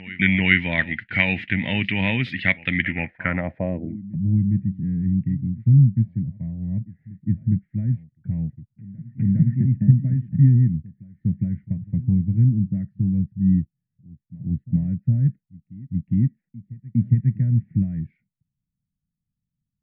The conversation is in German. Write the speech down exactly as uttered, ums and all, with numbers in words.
einen Neuwagen gekauft im Autohaus. Ich habe damit überhaupt keine Erfahrung. Womit ich äh, hingegen schon ein bisschen Erfahrung habe, ist mit Fleisch kaufen. Und dann gehe ich zum Beispiel hin zur Fleischfachverkäuferin und sage sowas wie: Prost Mahlzeit, wie geht's? Ich hätte gern Fleisch.